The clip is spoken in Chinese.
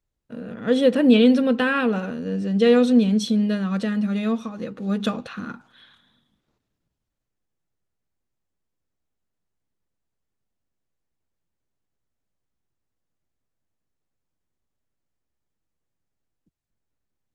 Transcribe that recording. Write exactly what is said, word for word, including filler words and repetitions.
呃，而且他年龄这么大了，人家要是年轻的，然后家庭条件又好的，也不会找他。